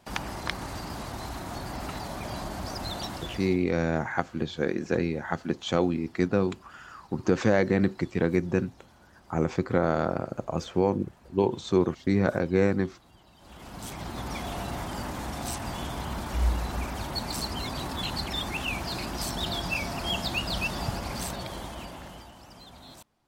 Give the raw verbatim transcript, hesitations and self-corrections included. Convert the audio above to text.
في آه، حفل ش... زي حفلة شوي كده و... وبتبقى فيها أجانب كتيرة جدا على فكرة. أسوان الأقصر فيها أجانب.